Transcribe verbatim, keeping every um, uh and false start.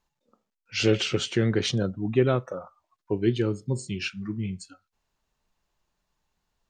Rzecz rozciąga się na długie lata — odpowiedział z mocniejszym rumieńcem.